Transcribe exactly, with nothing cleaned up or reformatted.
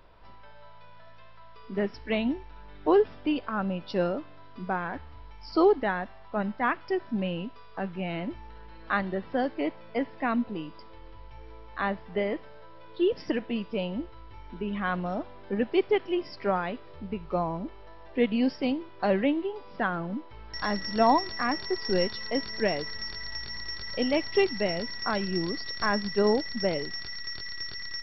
The spring pulls the armature back so that contact is made again and the circuit is complete. As this keeps repeating, the hammer repeatedly strikes the gong, producing a ringing sound as long as the switch is pressed. Electric bells are used as door bells.